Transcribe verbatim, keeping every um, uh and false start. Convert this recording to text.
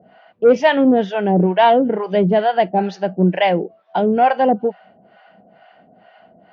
És en una zona rural rodejada de camps de conreu, al nord de la població.